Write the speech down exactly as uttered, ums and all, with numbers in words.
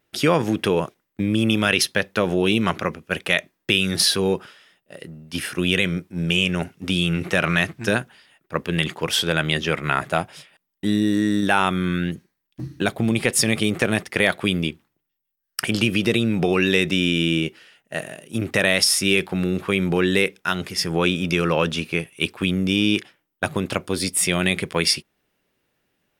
che ho avuto minima rispetto a voi, ma proprio perché penso eh, di fruire meno di internet mm. proprio nel corso della mia giornata. La, la comunicazione che internet crea, quindi il dividere in bolle di eh, interessi e comunque in bolle anche se vuoi ideologiche, e quindi la contrapposizione che poi si